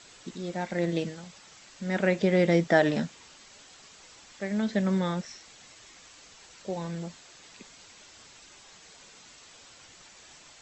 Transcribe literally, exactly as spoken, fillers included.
Y era re lindo. Me re quiero ir a Italia. Pero no sé nomás cuándo.